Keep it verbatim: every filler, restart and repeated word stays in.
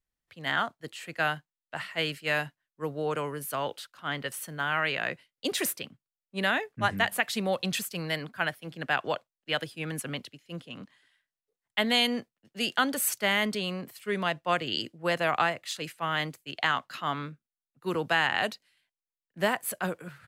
mapping out the trigger, behavior, reward or result kind of scenario. Interesting, you know, like mm-hmm. that's actually more interesting than kind of thinking about what the other humans are meant to be thinking. And then the understanding through my body whether I actually find the outcome good or bad, that's a